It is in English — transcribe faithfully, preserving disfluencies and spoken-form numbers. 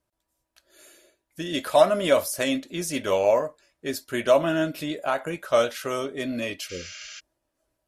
The economy of Saint Isidore is predominantly agricultural in nature.